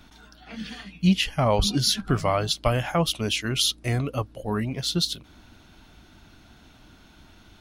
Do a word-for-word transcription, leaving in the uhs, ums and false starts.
Each house is supervised by a house mistress and a boarding assistant.